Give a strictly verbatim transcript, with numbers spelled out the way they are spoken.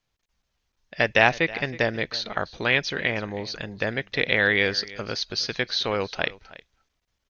Edaphic endemics are plants or animals endemic to areas of a specific soil type.